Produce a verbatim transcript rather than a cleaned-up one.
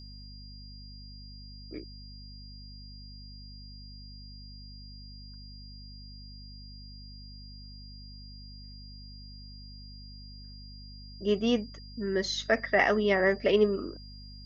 إمم. جديد مش فاكرة قوي يعني، أنا تلاقيني